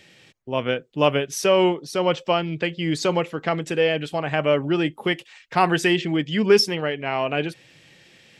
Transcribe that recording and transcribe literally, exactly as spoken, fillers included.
Love it. Love it. So, so much fun. Thank you so much for coming today. I just want to have a really quick conversation with you listening right now. And I just